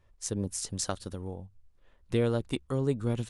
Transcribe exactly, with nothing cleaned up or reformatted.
submits himself to the role. They are like the early Greta